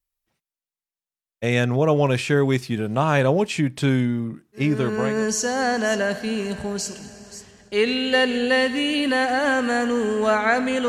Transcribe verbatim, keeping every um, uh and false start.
And what I want to share with you tonight, I want you to either bring إلا الذين آمنوا وعملوا